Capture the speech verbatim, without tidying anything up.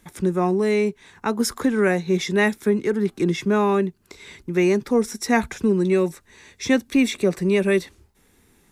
afna bhean le agus cuiire hééis sin éfrin idirlik ina smeáin, ní bheith an torsa teachtrú na neomh, siad príomhscealta níorthaid.